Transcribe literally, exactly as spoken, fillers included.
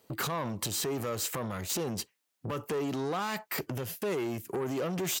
come to save us from our sins, but they lack the faith or the understanding